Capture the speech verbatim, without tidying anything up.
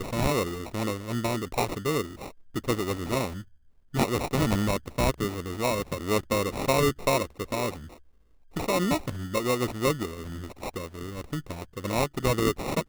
scenario is one of unbounded possibilities, because it was his own, not assuming that the factors of his life had worked out a solid product beside him. He saw nothing but what was regular in his discovery as impact of an altogether